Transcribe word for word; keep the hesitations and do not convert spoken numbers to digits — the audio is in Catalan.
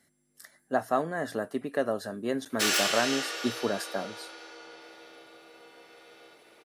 La fauna és la típica dels ambients mediterranis i forestals.